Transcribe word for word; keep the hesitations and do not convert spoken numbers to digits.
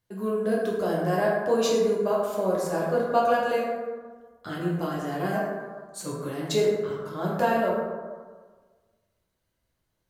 गुंड दुकानदाराक पयशे दिवपाक फोर्सार करपाक लागले आनी बाजारांत सगळ्यांचेर आकांत आयलो.